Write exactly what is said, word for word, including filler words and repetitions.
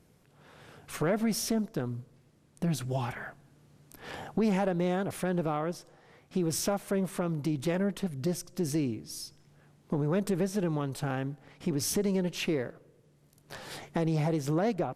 For every symptom, there's water. We had a man, a friend of ours, he was suffering from degenerative disc disease. When we went to visit him one time, he was sitting in a chair, and he had his leg up,